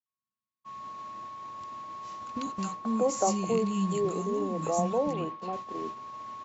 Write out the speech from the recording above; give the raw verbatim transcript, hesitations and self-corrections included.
Кто такой сиреноголовый смотреть?